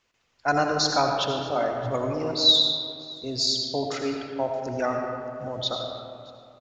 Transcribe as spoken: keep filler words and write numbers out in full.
Another sculpture by Barrias is portrait of the young Mozart.